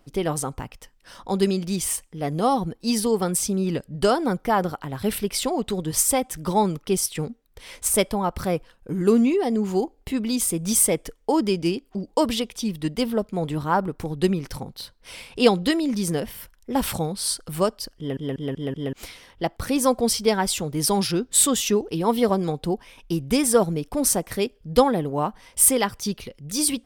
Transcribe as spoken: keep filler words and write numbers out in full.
leurs impacts. En deux mille dix, la norme I S O vingt-six mille donne un cadre à la réflexion autour de sept grandes questions. Sept ans après, l'ONU, à nouveau, publie ses dix-sept O D D, ou Objectifs de développement durable pour deux mille trente. Et en deux mille dix-neuf, la France vote la, la, la, la, la, la prise en considération des enjeux sociaux et environnementaux est désormais consacrée dans la loi. C'est l'article dix-huit